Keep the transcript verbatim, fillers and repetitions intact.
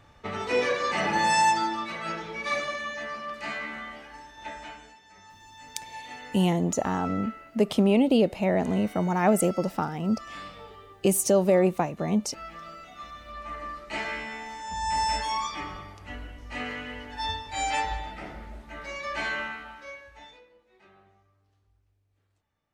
And um, the community, apparently, from what I was able to find, is still very vibrant.